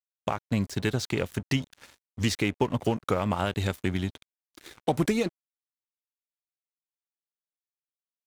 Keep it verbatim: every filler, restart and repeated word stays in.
opbakning til det, der sker, fordi vi skal i bund og grund gøre meget af det her frivilligt. Og på D R